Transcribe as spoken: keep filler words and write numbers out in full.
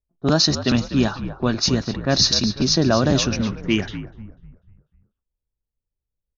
Toda se estremecía, cual si acercarse sintiese la hora de sus nupcias.